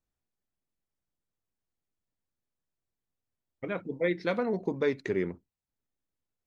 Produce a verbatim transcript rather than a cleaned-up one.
على كوباية لبن وكوباية كريمة.